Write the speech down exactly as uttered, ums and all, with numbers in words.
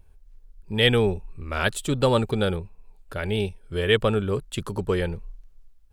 నేను మ్యాచ్ చూద్దాం అనుకున్నాను, కానీ వేరే పనుల్లో చిక్కుకుపోయాను.